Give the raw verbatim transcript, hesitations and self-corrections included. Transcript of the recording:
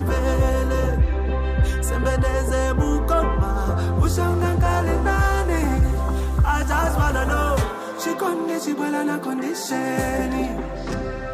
I just wanna know, she condition, well, on a condition.